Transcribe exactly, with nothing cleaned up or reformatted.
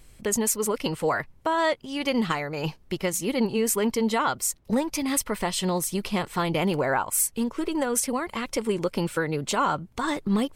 business was looking for. But you didn't hire me because you didn't use LinkedIn Jobs. LinkedIn has professionals you can't find anywhere else, including those who aren't actively looking for a new job, but might